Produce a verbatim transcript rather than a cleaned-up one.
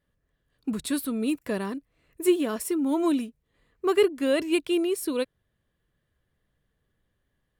بہٕ چھس امید کران ز یہ آسہ معمولی مگر غیر یقینی صورت۔